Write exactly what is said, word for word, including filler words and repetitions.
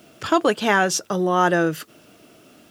public has a lot of